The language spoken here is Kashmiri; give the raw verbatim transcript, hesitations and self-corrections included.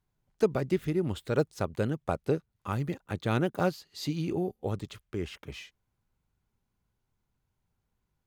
تہٕ بدِ پھِرِ مسترد سپدنہٕ پتہٕ آیہِ مےٚ اچانک از سی ای او عہدٕچ پیشکش۔